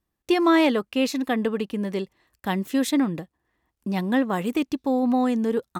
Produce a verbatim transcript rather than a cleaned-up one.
കൃത്യമായ location കണ്ടുപിടിക്കുന്നതിൽ confusion ഉണ്ട്. ഞങ്ങൾ വഴി തെറ്റിപ്പോവുമോ എന്നൊരു